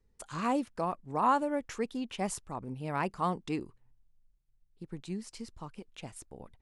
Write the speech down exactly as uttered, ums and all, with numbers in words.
I've got rather a tricky chess problem here I can't do." He produced his pocket chessboard